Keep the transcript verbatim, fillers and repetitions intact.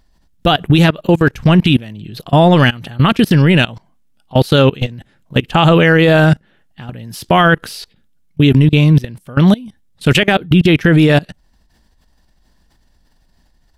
But we have over twenty venues all around town, not just in Reno, also in Lake Tahoe area, out in Sparks. We have new games in Fernley. So check out D J Trivia.